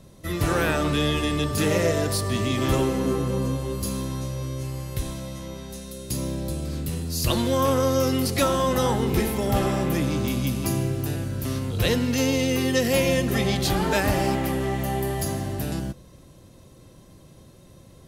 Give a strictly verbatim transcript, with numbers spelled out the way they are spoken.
I'm drowning in the depths below. Someone's gone on before me, lending a hand, reaching back.